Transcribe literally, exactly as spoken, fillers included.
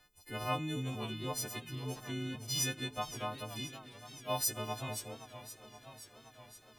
Le ramener au bureau de Björk, ça fait toujours que vous êtes par là, entendu. Or, c'est pas vraiment ça.